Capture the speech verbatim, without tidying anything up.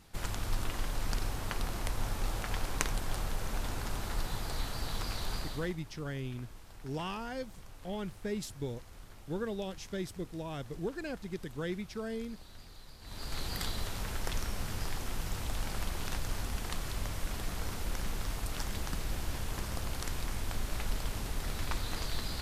The Gravy Train live on Facebook. We're going to launch Facebook Live, but we're going to have to get the Gravy Train.